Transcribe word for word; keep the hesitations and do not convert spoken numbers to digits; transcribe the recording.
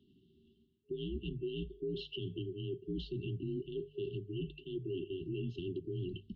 Brown and black horse jumping while a person in blue outfit and red cowboy hat lays on the ground.